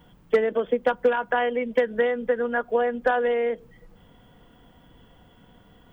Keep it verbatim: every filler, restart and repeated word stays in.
que deposita plata el intendente en una cuenta de